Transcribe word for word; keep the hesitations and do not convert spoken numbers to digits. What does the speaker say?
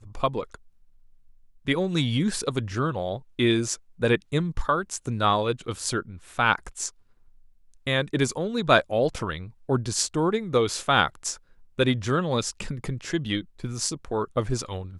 the public. The only use of a journal is that it imparts the knowledge of certain facts, and it is only by altering or distorting those facts that a journalist can contribute to the support of his own